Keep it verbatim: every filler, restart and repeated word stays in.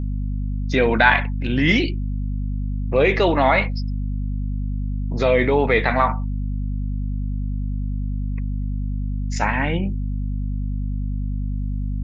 triều đại Lý với câu nói rời đô về Thăng Long? Sai.